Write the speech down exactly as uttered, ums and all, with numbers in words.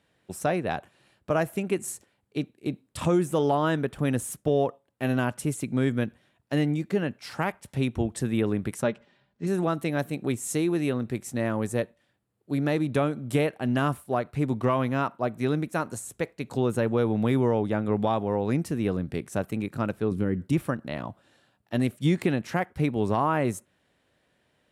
say that. But I think it's it it toes the line between a sport and an artistic movement, and then you can attract people to the Olympics. Like, this is one thing I think we see with the Olympics now is that we maybe don't get enough, like, people growing up. Like, the Olympics aren't the spectacle as they were when we were all younger and why we're all into the Olympics. I think it kind of feels very different now. And if you can attract people's eyes,